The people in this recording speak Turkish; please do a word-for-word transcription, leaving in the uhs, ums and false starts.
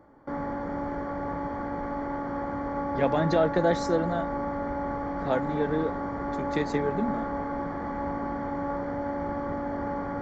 Yabancı arkadaşlarına karnıyarığı Türkçe'ye çevirdin mi?